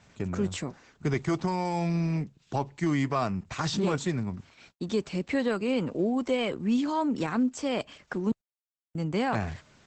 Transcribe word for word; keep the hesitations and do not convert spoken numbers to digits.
있겠네요. 그렇죠. 근데 교통법규 위반 다 신고할 네. 수 있는 겁니다. 이게 대표적인 오 대 위험 얌체 그 운 있는데요. 네.